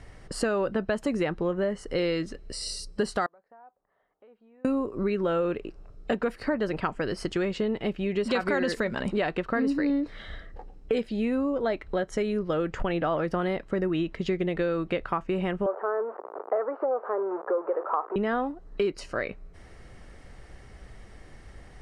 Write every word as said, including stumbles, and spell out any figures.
So the best example of this is the Starbucks app. If you reload, a gift card doesn't count for this situation. If you just gift have card your, is free money. Yeah, gift card mm-hmm. is free. If you, like, let's say you load twenty dollars on it for the week because you're going to go get coffee a handful of times, every single time you go get a coffee now, it's free.